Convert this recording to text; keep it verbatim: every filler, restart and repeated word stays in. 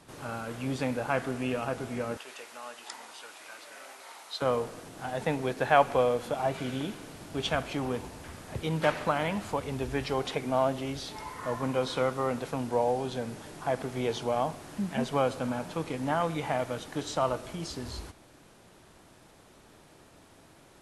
uh, using the Hyper-V or Hyper-V R two technologies in Minnesota two thousand eight. So uh, I think with the help of I P D, which helps you with in-depth planning for individual technologies, uh, Windows Server and different roles, and Hyper-V as well, mm-hmm. as well as the map toolkit. Now you have a good solid pieces